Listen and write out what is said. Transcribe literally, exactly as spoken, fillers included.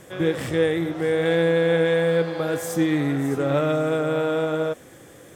به خیمه مسیرت